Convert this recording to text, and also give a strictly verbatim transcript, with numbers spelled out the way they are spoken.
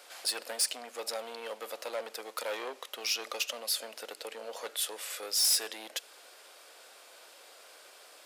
z jordańskimi władzami i obywatelami tego kraju, którzy goszczą na swoim terytorium uchodźców z Syrii